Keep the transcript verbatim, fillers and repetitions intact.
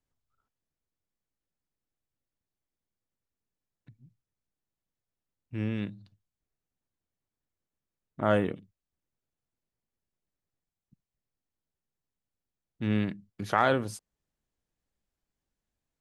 امم. ايوه. امم، مش عارف بس.